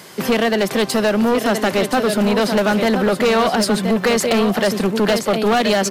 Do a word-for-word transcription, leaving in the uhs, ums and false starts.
El cierre del estrecho de Hormuz hasta que Estados Unidos levante el bloqueo a sus buques e infraestructuras portuarias.